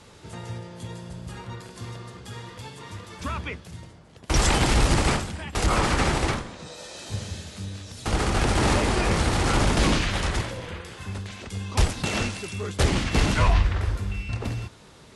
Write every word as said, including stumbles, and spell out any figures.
Drop it! The first